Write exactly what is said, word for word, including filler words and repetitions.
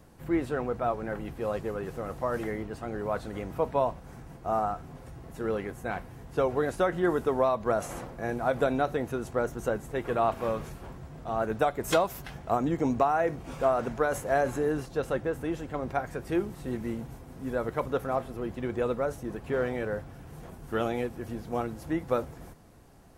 freezer and whip out whenever you feel like it, whether you're throwing a party or you're just hungry watching a game of football. Uh, it's a really good snack. So we're going to start here with the raw breast. And I've done nothing to this breast besides take it off of uh, the duck itself. Um, you can buy uh, the breast as is, just like this. They usually come in packs of two, so you'd, be, you'd have a couple different options of what you can do with the other breast, either curing it or grilling it if you wanted to speak. But